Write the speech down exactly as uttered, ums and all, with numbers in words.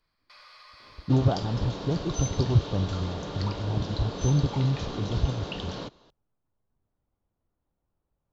Nur bei einem Patienten ist das Bewusstsein da, wenn die Rehabilitation beginnt, sind wir verwechselt.